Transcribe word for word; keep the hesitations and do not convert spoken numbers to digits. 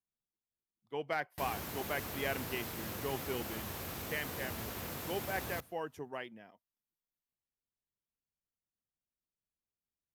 Go back five. Go back to the Adam Gase years, Joe Philbin, Cam Cameron. Go back that far to right now.